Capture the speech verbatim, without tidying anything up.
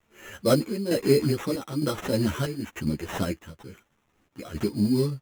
Wann immer er ihr voller Andacht seine Heiligtümer gezeigt hatte, die alte Uhr,